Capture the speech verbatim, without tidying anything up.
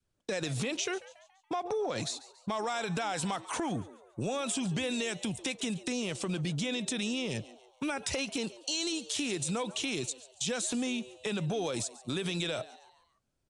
that adventure, my boys, my ride or dies, my crew, ones who've been there through thick and thin from the beginning to the end. I'm not taking any kids, no kids, just me and the boys living it up.